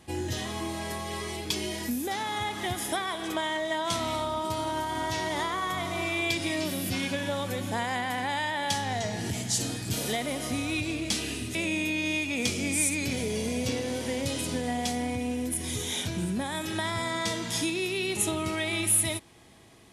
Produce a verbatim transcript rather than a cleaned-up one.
Magnify my Lord, I need you to be glorified. Let it feel this place. My mind keeps racing.